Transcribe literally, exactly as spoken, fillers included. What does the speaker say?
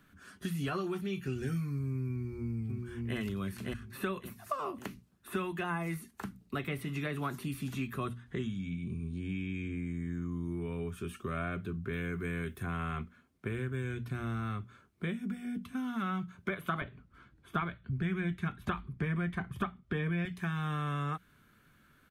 Just yell it with me, gloom. Anyways, so, oh, so guys, like I said, you guys want T C G codes. Hey, you subscribe to Bear Bear Time. Bear Bear Time. Bear Bear Time. Bear, stop it. Stop it. Bear Bear Time. Stop. Bear Bear Time. Stop. Bear Bear Time.